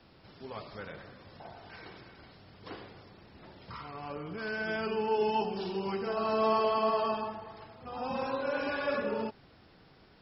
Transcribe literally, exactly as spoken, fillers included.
kulak vererek. Halleluja.